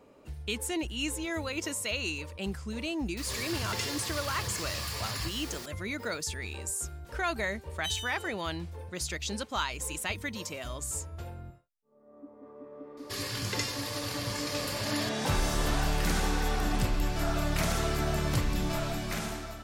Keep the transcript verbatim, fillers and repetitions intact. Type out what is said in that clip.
It's an easier way to save, including new streaming options to relax with while we deliver your groceries. Kroger, fresh for everyone. Restrictions apply. See site for details.